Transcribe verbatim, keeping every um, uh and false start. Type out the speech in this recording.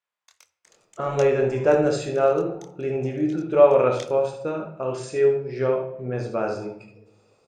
En la identitat nacional, l'individu troba resposta al seu jo més bàsic.